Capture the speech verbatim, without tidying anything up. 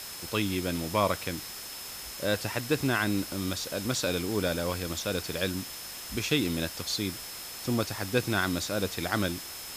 طيبا مباركا. تحدثنا عن المسألة الأولى لا وهي مسألة العلم بشيء من التفصيل، ثم تحدثنا عن مسألة العمل